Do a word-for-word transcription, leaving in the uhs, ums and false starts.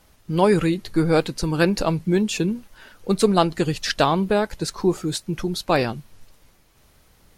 Neuried gehörte zum Rentamt München und zum Landgericht Starnberg des Kurfürstentums Bayern.